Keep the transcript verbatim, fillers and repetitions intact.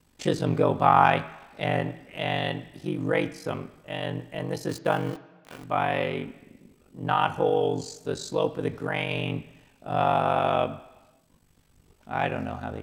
Chisholm go by, and and he rates them, and and this is done by knot holes, the slope of the grain. Uh, I don't know how they